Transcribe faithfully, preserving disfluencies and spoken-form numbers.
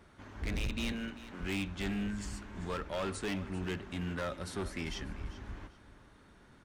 Canadian regions were also included in the association.